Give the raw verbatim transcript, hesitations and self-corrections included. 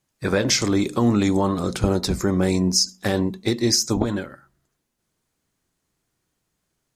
Eventually only one alternative remains, and it is the winner.